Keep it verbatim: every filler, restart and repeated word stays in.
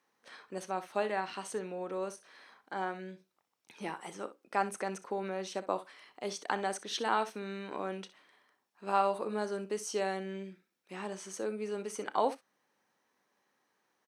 Und das war voll der Hustle-Modus. Ähm, ja, also ganz, ganz komisch. Ich habe auch echt anders geschlafen und war auch immer so ein bisschen, ja, das ist irgendwie so ein bisschen auf